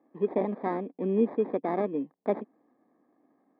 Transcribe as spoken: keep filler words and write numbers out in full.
حسین خان انیس سو ستارہ میں